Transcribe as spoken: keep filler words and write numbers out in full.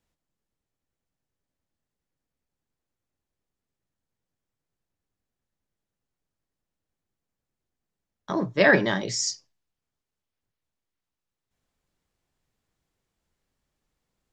Oh, very nice.